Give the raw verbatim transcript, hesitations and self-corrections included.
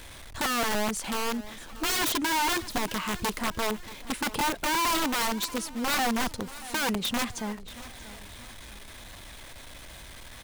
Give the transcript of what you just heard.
Oh, Miss Helen, why should we not make a happy couple if we can only arrange this one little foolish matter?